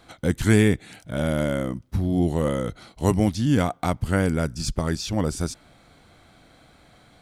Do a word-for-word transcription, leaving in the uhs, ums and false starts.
euh, créé euh, pour euh, rebondir après la disparition, l'assassinat